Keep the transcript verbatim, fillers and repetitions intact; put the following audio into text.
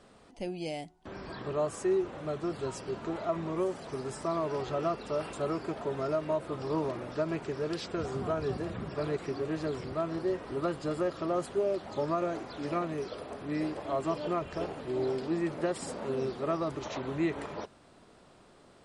تویه براسي مدود دست بکن ام مرو کردستان و روجالات تا سروک کومله ماف مرو وانه دمی که درش تا زندان ایده دمی که درش زندان ایده لباس جزای خلاص بو کومره ایرانی وی آزاد نکرد و وی دست غربه برچوبونیه